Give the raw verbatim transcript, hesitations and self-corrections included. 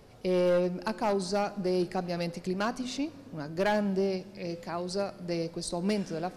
E a causa dei cambiamenti climatici, una grande eh, causa di questo aumento della